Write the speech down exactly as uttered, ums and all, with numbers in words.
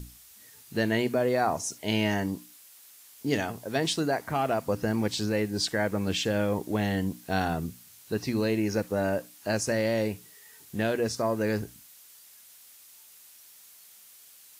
than anybody else. And, you know, eventually that caught up with him, which is they described on the show when um, the two ladies at the S A A noticed all the